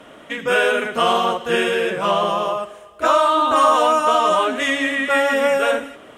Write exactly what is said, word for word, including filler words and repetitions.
Libertatea, canta libertatea.